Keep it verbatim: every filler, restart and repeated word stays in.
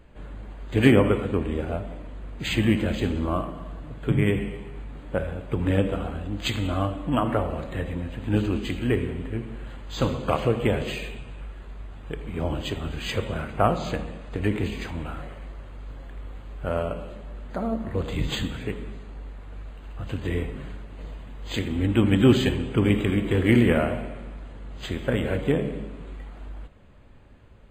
这里要不可多的呀，西里家些嘛，这个呃东南的这个呢，俺们这话台的呢，这个那做这个来源的，什么搞错家去，用这个是习惯打生，这里个是穷了，呃，打落地清水，啊，这得这个民族民族性都给这个这个里啊，这个大家姐。